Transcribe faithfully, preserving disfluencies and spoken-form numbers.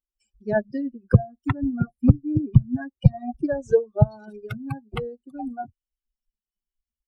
Il y a deux gars qui veulent ma fille, il y en a qu'un qui la saura. Il y en a deux qui veulent ma